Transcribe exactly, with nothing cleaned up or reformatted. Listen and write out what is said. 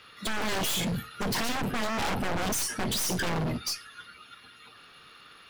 Duration: the time frame of the lease purchase agreement.